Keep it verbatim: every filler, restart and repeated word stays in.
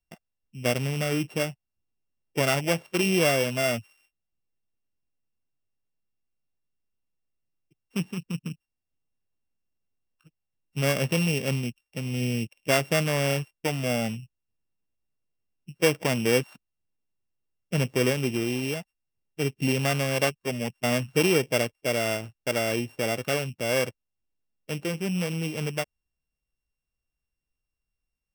darme una ducha con agua fría además. No, es que en mi, en mi, en mi casa no es como, pues cuando es en el pueblo donde yo vivía, el clima no era como tan frío para, para, para instalar calentador. Entonces, no, en, mi, en el